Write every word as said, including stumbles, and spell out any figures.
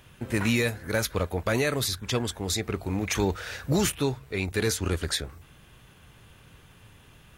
Día, gracias por acompañarnos. Escuchamos como siempre con mucho gusto e interés su reflexión.